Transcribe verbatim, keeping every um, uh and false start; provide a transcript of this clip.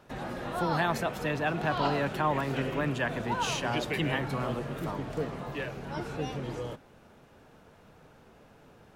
Full house upstairs. Adam Papalia, Carl Langdon, Glenn Jakovich, uh, Kim Hagdorn on the phone. Yeah.